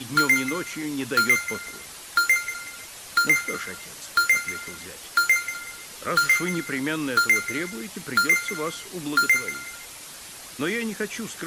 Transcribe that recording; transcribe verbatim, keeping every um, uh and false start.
Днем и ночью не дает покоя. Ну что ж, отец, ответил зять, раз уж вы непременно этого требуете, придется вас ублаготворить. Но я не хочу скрывать.